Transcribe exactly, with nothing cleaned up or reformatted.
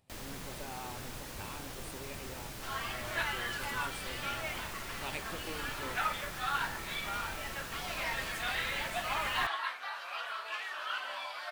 una cosa importante, seria, eh, che, che successe da parecchio tempo.